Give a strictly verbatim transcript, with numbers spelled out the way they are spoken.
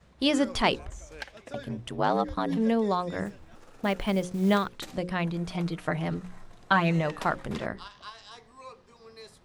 He is a type. I can dwell upon him no longer. My pen is not the kind intended for him. I am no carpenter.